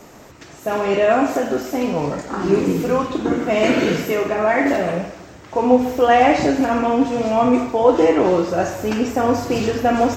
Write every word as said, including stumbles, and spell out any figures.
São herança do Senhor, amém, e o fruto do ventre do seu galardão. Como flechas na mão de um homem poderoso, assim são os filhos da mocidade.